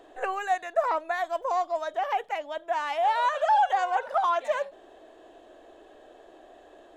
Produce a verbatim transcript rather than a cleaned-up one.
รู้เลยเดี๋ยวถามแม่กับพ่อก็ว่าจะให้แต่งวันไหนอ่ะเดี๋ยววันขอฉัน